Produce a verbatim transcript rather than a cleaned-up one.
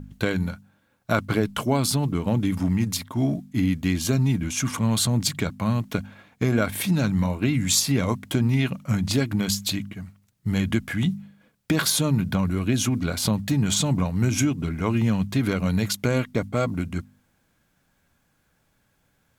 Ten, après trois ans de rendez-vous médicaux et des années de souffrances handicapantes, elle a finalement réussi à obtenir un diagnostic. Mais depuis, personne dans le réseau de la santé ne semble en mesure de l'orienter vers un expert capable de